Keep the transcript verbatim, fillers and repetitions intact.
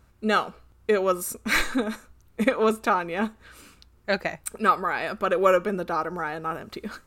No, it was it was Tanya. Okay. Not Mariah, but it would have been the daughter Mariah, not M two.